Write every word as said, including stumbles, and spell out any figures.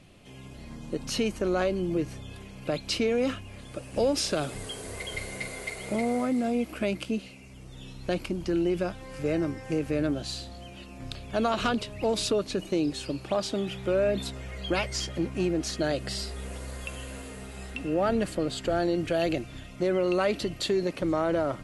The teeth are laden with bacteria, but also, oh, I know you're cranky, they can deliver venom. They're venomous. And they'll hunt all sorts of things, from possums, birds, rats, and even snakes. Wonderful Australian dragon. They're related to the Komodo.